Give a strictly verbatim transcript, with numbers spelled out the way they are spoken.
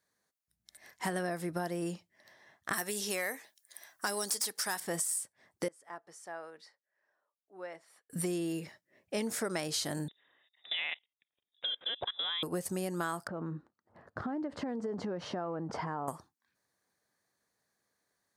Hello everybody, Abby here. I wanted to preface this episode with the information with me and Malcolm kind of turns into a show and tell.